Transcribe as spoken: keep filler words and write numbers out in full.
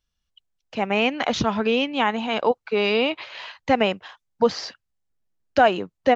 كمان شهرين يعني هي اوكي. تمام. بص. طيب